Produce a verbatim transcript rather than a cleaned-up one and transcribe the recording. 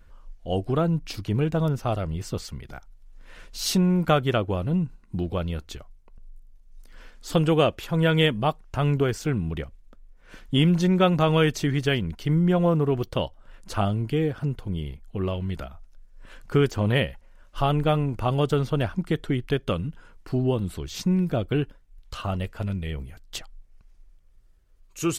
억울한 죽임을 당한 사람이 있었습니다. 신각이라고 하는 무관이었죠. 선조가 평양에 막 당도했을 무렵 임진강 방어의 지휘자인 김명원으로부터 장계 한 통이 올라옵니다. 그 전에 한강 방어전선에 함께 투입됐던 부원수 신각을 탄핵하는 내용이었죠. 주상